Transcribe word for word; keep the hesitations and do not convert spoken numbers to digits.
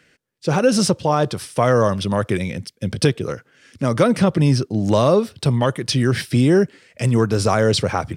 So how does this apply to firearms marketing in, in particular? Now, gun companies love to market to your fear and your desires for happiness.